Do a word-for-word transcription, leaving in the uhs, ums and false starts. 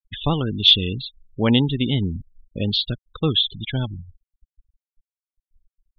He followed the chaise, went into the inn, and stuck close to the traveller.